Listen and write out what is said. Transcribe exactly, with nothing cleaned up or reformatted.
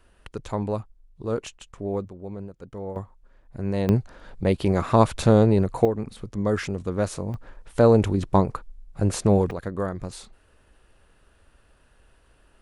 the tumbler, lurched toward the woman at the door, and then, making a half-turn in accordance with the motion of the vessel, fell into his bunk and snored like a grampus.